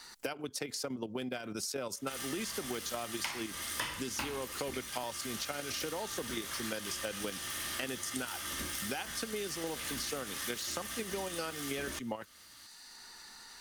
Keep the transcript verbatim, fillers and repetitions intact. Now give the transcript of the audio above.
that would take some of the wind out of the sails, not least of which, obviously, the zero COVID policy in China should also be a tremendous headwind, and it's not. That, to me, is a little concerning. There's something going on in the energy market.